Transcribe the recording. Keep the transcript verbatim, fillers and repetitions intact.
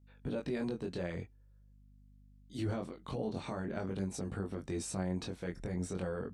But at the end of the day, you have cold, hard evidence and proof of these scientific things that are